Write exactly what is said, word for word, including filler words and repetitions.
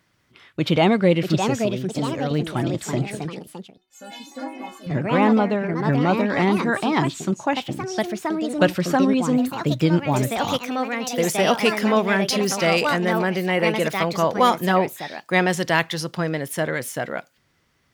which had emigrated which from had Sicily emigrated from in the early twentieth century. century. So she started asking her, her grandmother, her mother, her mother and, and her aunt some questions. But for some reason, but for some reason they didn't want to talk. Okay, come over on Tuesday. They would say, okay, come over on Tuesday, and then Monday night I'd get a phone call. Well, no, Grandma's a doctor's appointment, et cetera, et cetera.